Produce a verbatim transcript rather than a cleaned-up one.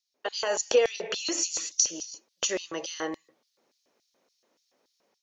Has Gary Busey's teeth dream again?